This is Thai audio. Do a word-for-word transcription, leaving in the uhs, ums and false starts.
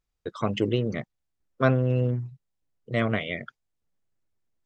The Conjuring อ่ะมันแนวไหนอ่ะ